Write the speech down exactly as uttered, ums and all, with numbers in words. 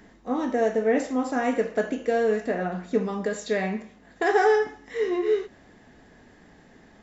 oh the the very small size the petite girl with the humongous strength